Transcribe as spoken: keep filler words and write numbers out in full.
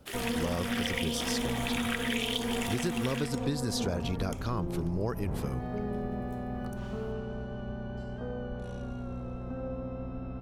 Love as a Business Strategy. Visit love as a business strategy dot com for more info.